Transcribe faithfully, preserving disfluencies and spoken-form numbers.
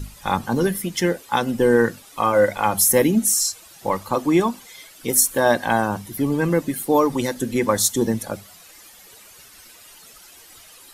Um, another feature under our uh, settings for Cogwheel is that uh, if you remember before, we had to give our student a